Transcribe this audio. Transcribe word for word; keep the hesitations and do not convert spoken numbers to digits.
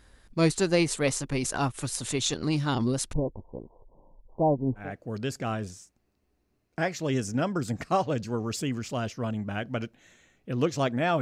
Most of these recipes are for sufficiently harmless purposes. Back where this guy's actually his numbers in college were receiver slash running back, but it, it looks like now